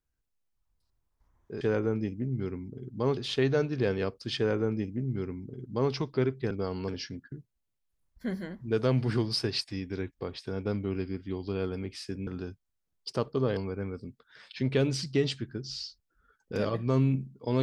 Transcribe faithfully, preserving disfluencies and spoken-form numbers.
E, şeylerden değil bilmiyorum. Bana şeyden değil yani yaptığı şeylerden değil bilmiyorum. Bana çok garip geldi anlamı çünkü. Hı hı. Neden bu yolu seçtiği direkt başta. Neden böyle bir yolda ilerlemek istediğini de kitapta da anlam veremedim. Çünkü kendisi genç bir kız. E, Tabii. Adnan ona